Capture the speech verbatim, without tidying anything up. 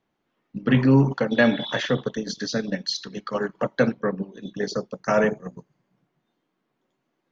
Bhrigu condemned Ashwapati's descendants to be called Pattan Prabhu in place of Pathare Prabhu.